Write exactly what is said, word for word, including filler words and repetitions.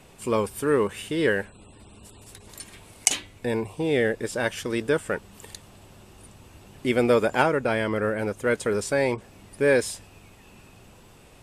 flow through here, and here is actually different. Even though the outer diameter and the threads are the same, this